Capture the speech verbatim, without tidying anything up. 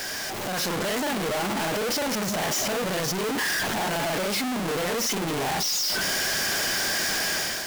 Per sorpresa meva, a tots els estats del Brasil es repeteixen models similars.